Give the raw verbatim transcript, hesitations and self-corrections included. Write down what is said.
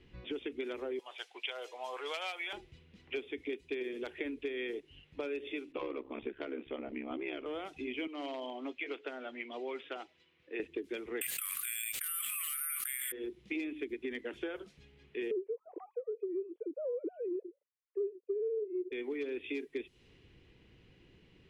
Yo sé que la radio más escuchada es Comodoro Rivadavia, yo sé que este, la gente va a decir todos los concejales son la misma mierda, y yo no, no quiero estar en la misma bolsa este, que el resto. Eh, piense que tiene que hacer. Eh, eh, voy a decir que